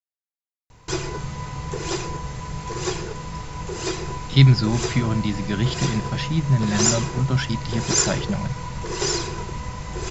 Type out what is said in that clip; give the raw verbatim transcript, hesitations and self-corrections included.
Ebenso führen diese Gerichte in verschiedenen Ländern unterschiedliche Bezeichnungen.